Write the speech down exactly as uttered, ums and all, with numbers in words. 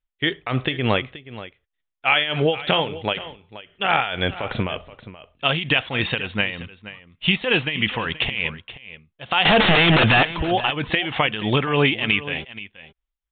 Here, I'm thinking like, I'm thinking like, I am Wolf Tone, Wolf like, Tone. like, ah, and then fucks him up, fucks him up. Oh, he definitely said his name. He said his name before he came. If I had a name that cool, I would say before I did literally anything.